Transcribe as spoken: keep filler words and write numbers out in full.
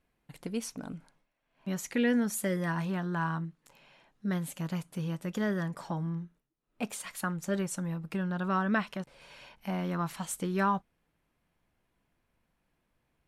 aktivismen? Jag skulle nog säga hela mänskliga rättigheter-grejen kom exakt samtidigt som jag grundade varumärket. Jag var fast i Japan.